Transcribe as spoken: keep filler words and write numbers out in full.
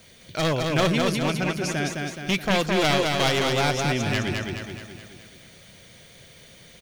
Oh, oh no, he no, was one hundred percent. He called you out by your last name and everything.